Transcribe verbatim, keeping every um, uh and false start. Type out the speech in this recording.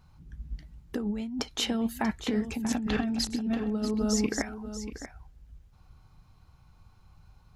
The wind chill factor can sometimes be below zero.